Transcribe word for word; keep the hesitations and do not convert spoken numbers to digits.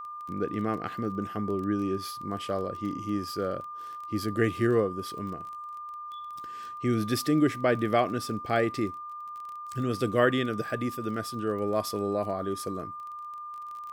that Imam Ahmad bin Hanbal really is, mashallah, he, he's, uh, he's a great hero of this ummah. He was distinguished by devoutness and piety, and was the guardian of the hadith of the Messenger of Allah sallallahu alaihi wasallam.